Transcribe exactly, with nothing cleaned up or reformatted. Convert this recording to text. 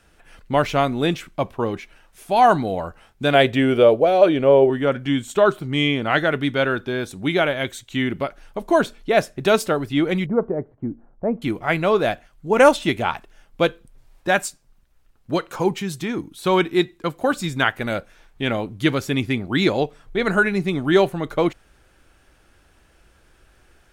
Marshawn Lynch approach far more than I do the, well, you know, we got to do, it starts with me and I got to be better at this. We got to execute. But of course, yes, it does start with you and you do have to execute. Thank you. I know that. What else you got? But that's what coaches do. So it, it of course, he's not going to, you know, give us anything real. We haven't heard anything real from a coach.